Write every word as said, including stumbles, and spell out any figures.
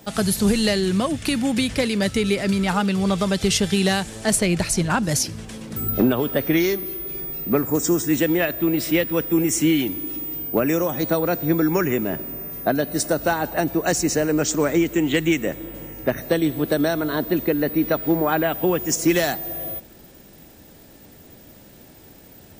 قد استهل الموكب بكلمة لأمين عام المنظمة الشغيلة السيد حسين العباسي. إنه تكريم بالخصوص لجميع التونسيات والتونسيين ولروح ثورتهم الملهمة التي استطاعت أن تؤسس لمشروعية جديدة تختلف تماما عن تلك التي تقوم على قوة السلاح